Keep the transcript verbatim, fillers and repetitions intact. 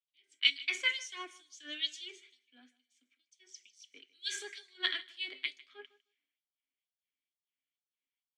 and as a result, some celebrities have lost their supporters' respect. Musa Kamala appeared at court